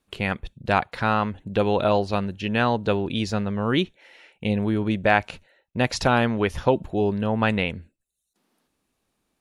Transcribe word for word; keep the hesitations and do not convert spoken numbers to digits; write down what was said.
camp dot com, double L's on the Janelle, double E's on the Marie, and we will be back next time with Hope Will Know My Name.